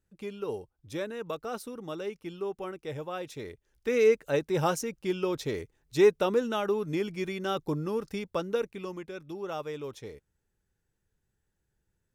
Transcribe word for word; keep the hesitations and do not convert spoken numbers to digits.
કિલ્લો, જેને બકાસુર મલઈ કિલ્લો પણ કહેવાય છે, તે એક ઐતિહાસિક કિલ્લો છે જે તમિલનાડુ નીલગિરીના કુન્નુરથી પંદર કિલોમીટર દૂર આવેલો છે.